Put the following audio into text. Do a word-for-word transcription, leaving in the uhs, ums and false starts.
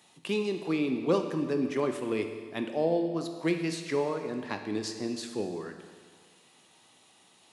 King and Queen welcomed them joyfully, and all was greatest joy and happiness henceforward.